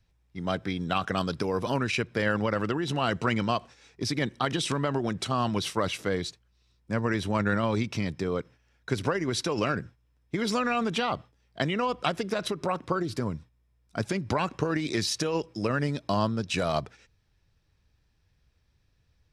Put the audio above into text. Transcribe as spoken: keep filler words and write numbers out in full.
He might be knocking on the door of ownership there and whatever. The reason why I bring him up is, again, I just remember when Tom was fresh-faced. Everybody's wondering, oh, he can't do it. Because Brady was still learning. He was learning on the job. And you know what? I think that's what Brock Purdy's doing. I think Brock Purdy is still learning on the job.